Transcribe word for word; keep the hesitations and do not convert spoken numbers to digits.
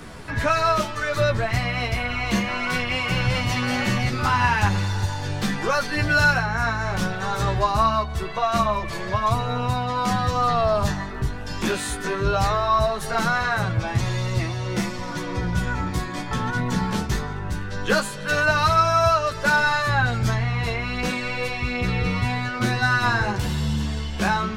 Cold river rain, my rusty blood, I walked to Baltimore, just a lost man, just a lost man. Well, I found